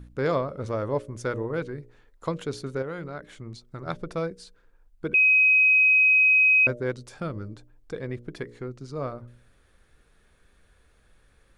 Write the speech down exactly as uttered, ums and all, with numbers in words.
They are, as I have often said already, conscious of their own actions and appetites, but they are determined to any particular desire.